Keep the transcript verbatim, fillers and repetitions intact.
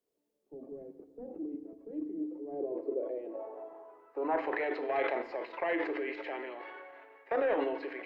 progress, hopefully translating right up to the end. Do not forget to like and subscribe to this channel. Turn on notifications.